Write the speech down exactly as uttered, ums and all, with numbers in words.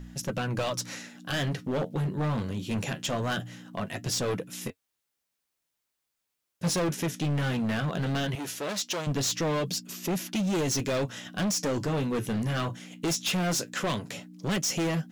Mister Bangart, and What Went Wrong. You can catch all that on episode fi- episode fifty-nine now, and a man who first joined the Strawbs fifty years ago and still going with them now is Chas Cronk. Let's hear